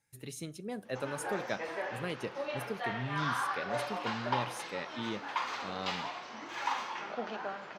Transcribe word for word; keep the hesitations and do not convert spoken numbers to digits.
Ресентимент это настолько, знаете, настолько низкое, настолько мерзкое и ам,